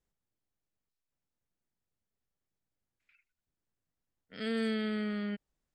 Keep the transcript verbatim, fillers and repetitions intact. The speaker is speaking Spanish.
Mm,